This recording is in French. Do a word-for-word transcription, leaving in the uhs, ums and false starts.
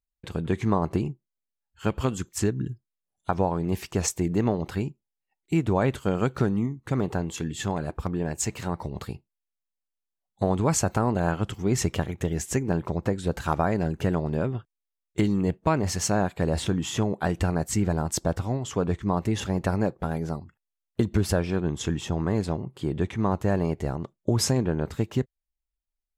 être documenté, reproductible, avoir une efficacité démontrée et doit être reconnu comme étant une solution à la problématique rencontrée. On doit s'attendre à retrouver ces caractéristiques dans le contexte de travail dans lequel on œuvre, et il n'est pas nécessaire que la solution alternative à l'antipatron soit documentée sur Internet, par exemple. Il peut s'agir d'une solution maison qui est documentée à l'interne au sein de notre équipe.